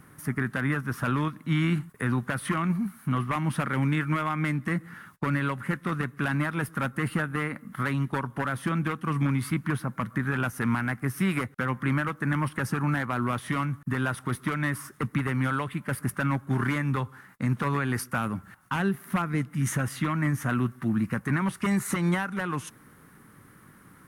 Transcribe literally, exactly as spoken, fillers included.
Secretarías de Salud y Educación, nos vamos a reunir nuevamente con el objeto de planear la estrategia de reincorporación de otros municipios a partir de la semana que sigue. Pero primero tenemos que hacer una evaluación de las cuestiones epidemiológicas que están ocurriendo en todo el estado. Alfabetización en salud pública. Tenemos que enseñarle a los